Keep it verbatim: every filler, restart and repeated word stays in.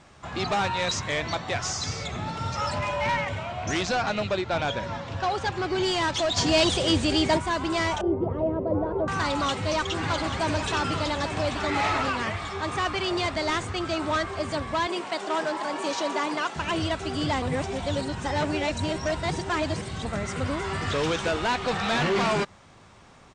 Ibanez and Matias. Riza, anong balita natin? Kausap maguli uh, Coach Yeng si A Z Reed. Ang sabi niya, A Z, I have a lot of timeout. Kaya kung pagod ka, magsabi ka lang at pwede kang magpahinga. Ang sabi rin niya, the last thing they want is a running Petron on transition dahil napakahirap pigilan. So with the lack of manpower,